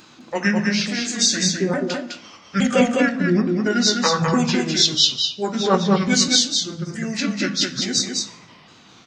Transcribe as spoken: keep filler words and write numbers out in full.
Again, Krishna is the same planet. We convert moon, there is embryogenesis. What is embryogenesis? The fusion takes place